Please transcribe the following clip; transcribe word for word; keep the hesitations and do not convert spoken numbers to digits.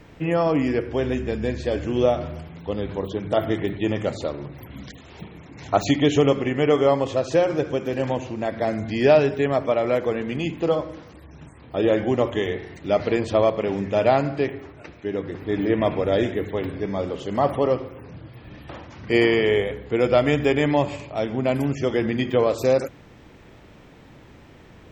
Y después la Intendencia ayuda con el porcentaje que tiene que hacerlo. Así que eso es lo primero que vamos a hacer. Después tenemos una cantidad de temas para hablar con el ministro. Hay algunos que la prensa va a preguntar antes, espero que esté el lema por ahí, que fue el tema de los semáforos. Eh, pero también tenemos algún anuncio que el ministro va a hacer